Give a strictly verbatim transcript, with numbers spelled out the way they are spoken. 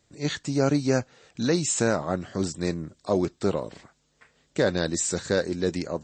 اختيارية ليس عن حزن أو اضطرار. كان للسخاء الذي